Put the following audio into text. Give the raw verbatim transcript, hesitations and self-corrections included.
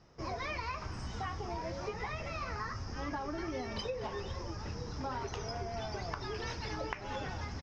അവിടെ